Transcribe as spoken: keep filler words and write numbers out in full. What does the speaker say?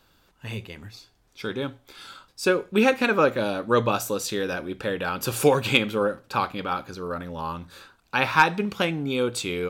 I hate gamers. Sure do. So we had kind of like a robust list here that we pared down to four games we're talking about because we're running long. I had been playing Nioh two.